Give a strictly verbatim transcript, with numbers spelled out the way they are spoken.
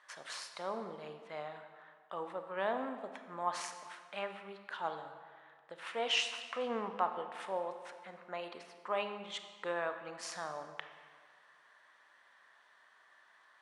of stone lay there, overgrown with moss of every color. The fresh spring bubbled forth and made a strange gurgling sound.